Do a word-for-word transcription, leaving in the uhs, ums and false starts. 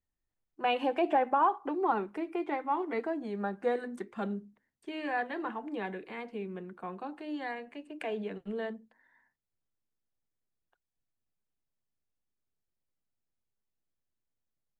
Mang theo cái tripod, đúng rồi, cái cái tripod để có gì mà kê lên chụp hình. Chứ à, nếu mà không nhờ được ai thì mình còn có cái à, cái cái cây dựng lên.